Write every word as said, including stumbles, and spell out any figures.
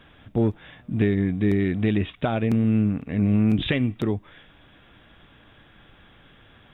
de, de, del estar en un, en un centro